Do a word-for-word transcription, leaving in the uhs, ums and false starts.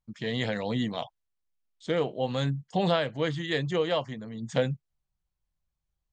很便宜，很容易嘛。所以我们通常也不会去研究药品的名称，